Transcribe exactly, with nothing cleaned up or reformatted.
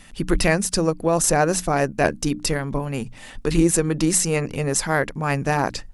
He pretends to look well satisfied, that deep Teremboni, but he's a Medician in his heart, mind that.